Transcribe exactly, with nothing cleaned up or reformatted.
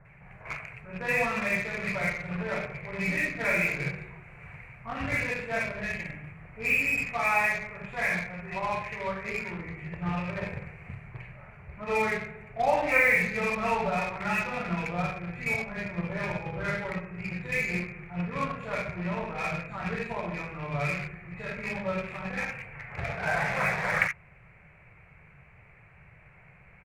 But they want to make certain questions real. Well, he did tell you this. Under this definition, eighty-five percent of the offshore acreage is not available. In other words, all the areas you don't know about, we're not going to know about, because he won't make them available. Therefore, he can say to you, I'm doing the stuff we know about. It's not his fault we don't know about it, except he won't let us find out.